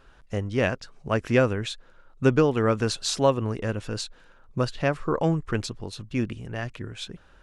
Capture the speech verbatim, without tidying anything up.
And yet, like the others, the builder of this slovenly edifice must have her own principles of beauty and accuracy.